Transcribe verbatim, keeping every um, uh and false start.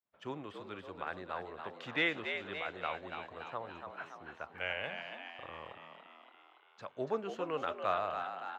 좋은 노수들이 좀 많이 나오는, 또 기대의 노수들이 많이 나오고 있는 그런 상황인 것 같습니다. 네. 어, 자, 오 번 주수는 아까